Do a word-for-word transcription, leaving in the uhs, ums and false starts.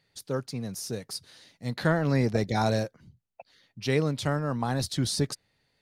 It's thirteen and six, and currently they got it. Jalen Turner minus two sixty.